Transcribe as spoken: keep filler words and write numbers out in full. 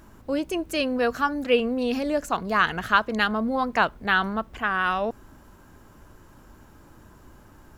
อุ๊ยจริงๆ Welcome Drink มีให้เลือกสองอย่างนะคะเป็นน้ำมะม่วงกับน้ำมะพร้าว